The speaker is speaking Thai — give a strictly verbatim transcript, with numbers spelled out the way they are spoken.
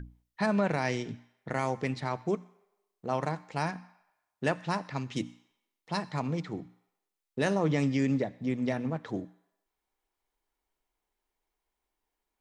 ถ้าเมื่อไรเราเป็นชาวพุทธเรารักพระแล้วพระทำผิดพระทำไม่ถูกและเรายังยืนหยัดยืนยันว่าถูก